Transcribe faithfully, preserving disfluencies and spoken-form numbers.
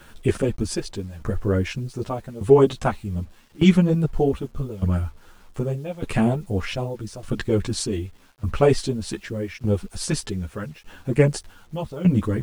if they persist in their preparations, that I can avoid attacking them, even in the port of Palermo, for they never can or shall be suffered to go to sea, and placed in a situation of assisting the French against not only Great